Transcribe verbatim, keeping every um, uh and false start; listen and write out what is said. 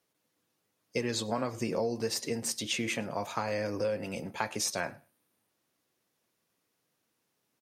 It is one of the oldest institution of higher learning in Pakistan.